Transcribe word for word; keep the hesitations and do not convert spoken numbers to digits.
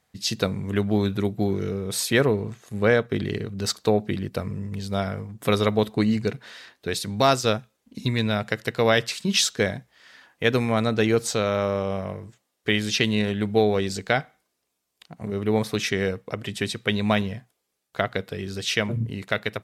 идти там в любую другую сферу, в веб или в десктоп, или там, не знаю, в разработку игр. То есть база именно как таковая техническая, я думаю, она дается при изучении любого языка. Вы в любом случае обретете понимание, как это и зачем, и как это